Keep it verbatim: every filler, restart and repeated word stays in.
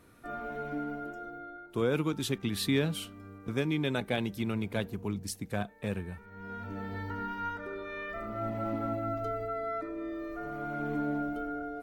Το έργο της Εκκλησίας δεν είναι να κάνει κοινωνικά και πολιτιστικά έργα.